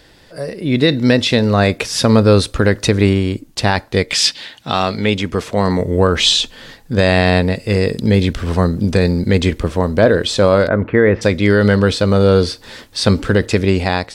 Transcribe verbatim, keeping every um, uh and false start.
Uh, you did mention like some of those productivity tactics uh, made you perform worse than it made you perform than made you perform better. So I'm curious, like, do you remember some of those, some productivity hacks